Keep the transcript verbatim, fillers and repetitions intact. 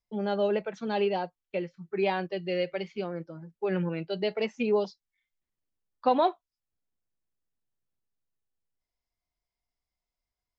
una doble personalidad que él sufría antes de depresión. Entonces, pues, en los momentos depresivos, ¿cómo?